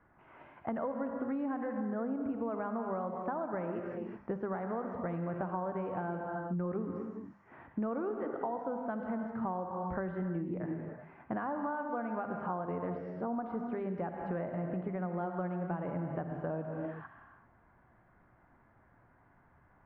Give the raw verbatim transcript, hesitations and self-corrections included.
And over three hundred million people around the world celebrate this arrival of spring with the holiday of Nowruz. Nowruz is also sometimes called Persian New Year. And I love learning about this holiday. There's so much history and depth to it, and I think you're going to love learning about it in this episode.